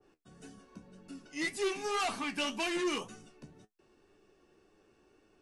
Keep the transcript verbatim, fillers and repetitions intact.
Иди нахуй, долбоёб!